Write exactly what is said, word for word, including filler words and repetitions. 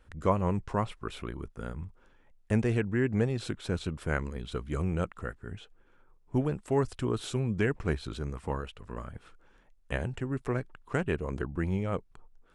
gone on prosperously with them, and they had reared many successive families of young nutcrackers, who went forth to assume their places in the forest of life, and to reflect credit on their bringing up.